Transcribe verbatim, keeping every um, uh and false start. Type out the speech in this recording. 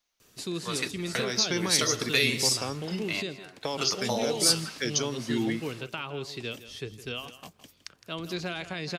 Su sì, tra i suoi maestri importanti Thorsten Veblen e John Dewey. 那我们接下来看一下